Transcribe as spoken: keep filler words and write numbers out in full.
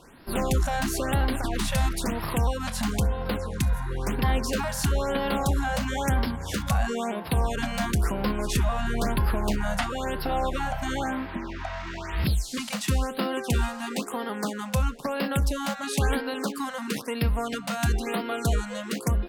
قسم هر شب تو خوابتم نگذر سال راحت نه قلبمو پاره نکن و چاله نکن نداره طاقت نه میگی چرا داره جنده میکنم منم بالا پایینا تو همه شندل میکنم ریختی لیوان بعدی رو من لحن نمیکنم